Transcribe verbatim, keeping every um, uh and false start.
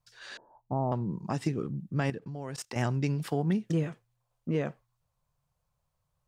Um, I think it made it more astounding for me. Yeah, yeah.